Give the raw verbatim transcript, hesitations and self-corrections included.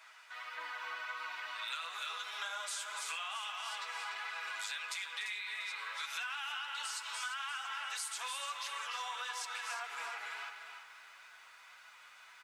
This torch will always carry.